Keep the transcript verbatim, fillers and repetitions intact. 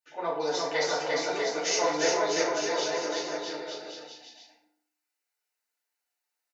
conegudes aquestes festes són